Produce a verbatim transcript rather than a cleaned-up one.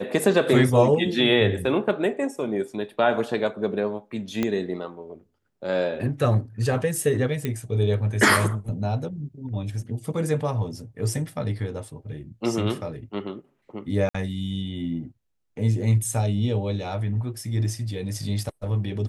É porque você já Foi pensou em igual. pedir ele? Você nunca nem pensou nisso, né? Tipo, ah, eu vou chegar pro Gabriel, vou pedir ele em namoro. É. Então, já pensei, já pensei que isso poderia acontecer, mas nada muito romântico. Foi, por exemplo, a Rosa. Eu sempre falei que eu ia dar flor pra ele. Sempre Uhum, falei. uhum, uhum. E aí, a gente saía, eu olhava e nunca conseguia decidir. Aí nesse dia a gente tava bêbado.